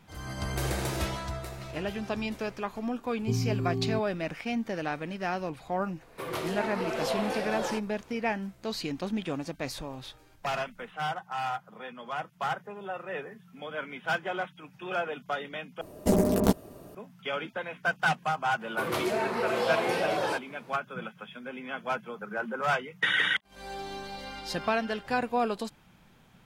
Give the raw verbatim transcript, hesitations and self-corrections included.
El Ayuntamiento de Tlajomulco inicia el bacheo emergente de la avenida Adolf Horn. En la rehabilitación integral se invertirán doscientos millones de pesos. Para empezar a renovar parte de las redes, modernizar ya la estructura del pavimento, que ahorita en esta etapa va de la vía del ferrocarril de la línea cuatro, de la estación de línea cuatro del Real del Valle. Separan del cargo a los dos